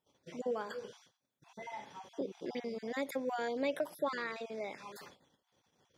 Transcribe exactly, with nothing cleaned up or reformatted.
วัวอืมน่าจะวัวไม่ก็ควายแหละ